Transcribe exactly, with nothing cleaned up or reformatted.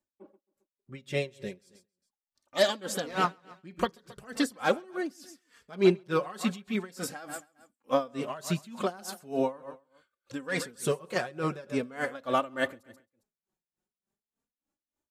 we change things. I understand. Yeah. We, we participate. I want to race. I mean, the R C G P races have uh, the R C two class for the racers. So, okay, I know that the Ameri- like a lot of Americans